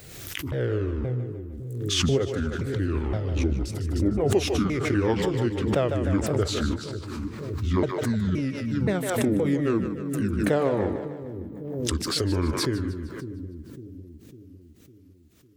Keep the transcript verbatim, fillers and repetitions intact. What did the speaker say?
Σίγουρα και χρειαζόμαστε. Όπως και χρειάζονται και τα βιβλιοφαντασία. Γιατί αυτό είναι ειδικά έτσι ξανά έτσι.